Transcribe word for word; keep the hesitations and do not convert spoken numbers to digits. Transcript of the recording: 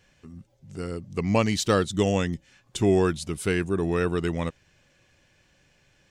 the the money starts going towards the favorite or wherever they want to.